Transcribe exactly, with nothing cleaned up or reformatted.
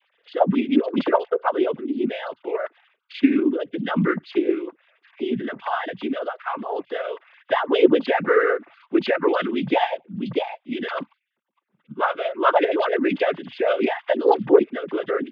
So we, you know, we should also probably open the email for two, like the number two, season of pod at gmail dot com also. That way, whichever, whichever one we get, we get, you know. Love it. Love it. If you want to reach out to the show, yeah, send a little voice note to us or